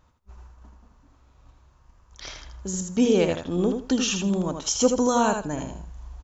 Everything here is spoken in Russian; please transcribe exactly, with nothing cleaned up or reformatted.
сбер ну ты жмот все платное